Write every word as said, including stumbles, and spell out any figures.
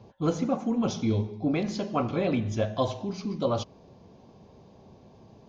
La seva formació comença quan realitza els cursos de l'escola.